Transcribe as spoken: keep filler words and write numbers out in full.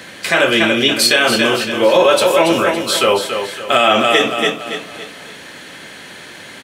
kind of a kind unique of sound, and most people go, oh, that's a phone ring. So um, it, it, it,